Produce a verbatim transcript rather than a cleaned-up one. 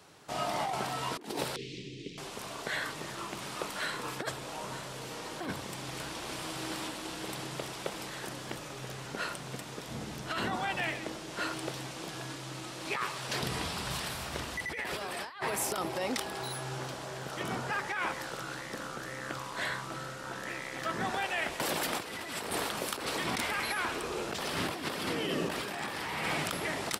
Something.